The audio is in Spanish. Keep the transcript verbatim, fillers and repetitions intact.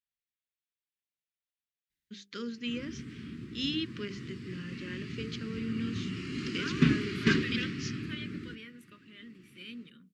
Dos días y pues de la, ya la fecha voy unos tres, cuatro días. No sabía que podías escoger el diseño.